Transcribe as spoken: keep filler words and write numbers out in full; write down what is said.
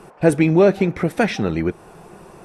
has been working professionally with